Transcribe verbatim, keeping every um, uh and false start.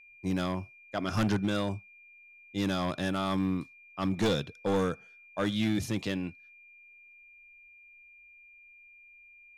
you know, got my hundred mil, you know, and I'm I'm good? Or are you thinking,